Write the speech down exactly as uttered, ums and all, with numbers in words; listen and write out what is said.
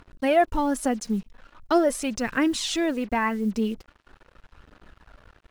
Later Paula said to me, "Oh, Lisita, I'm surely bad indeed."